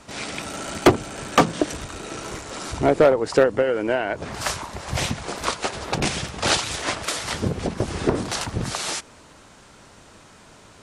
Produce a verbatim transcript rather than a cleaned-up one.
I thought it would start better than that.